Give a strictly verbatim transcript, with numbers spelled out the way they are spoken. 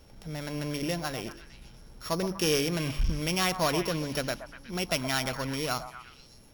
ทำไมมันมันมีเรื่องอะไรอีกเขาเป็นเกย์มันไม่ง่ายพอที่จะมึงจะแบบไม่แต่งงานกับคนนี้เหรอ